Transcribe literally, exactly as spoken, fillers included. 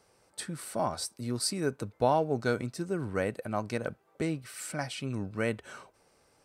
too fast, you'll see that the bar will go into the red and I'll get a big flashing red